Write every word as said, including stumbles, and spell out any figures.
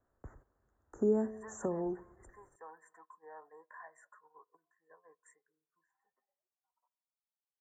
Kia Soul. Inscrições do Clear Lake High School in Clear Lake City, Houston.